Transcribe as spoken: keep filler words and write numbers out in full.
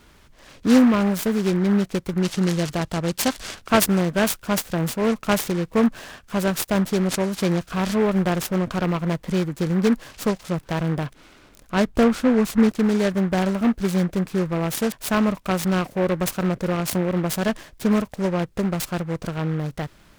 Ең маңызды деген мемлекеттік мекемелерді атап айтсақ, Қазмұнайгаз, Қазтрансойл, Қазтелеком, Қазақстан темір жолы және қаржы орындары соның қарамағына кіреді делінген сол құжаттарында. Айыптаушы осы мекемелердің барлығын президенттің күйеу баласы Самұрық-қазына қоры басқарма төрағасының орынбасары Тимур Құлыбаевтың басқарып отырғанын айтады.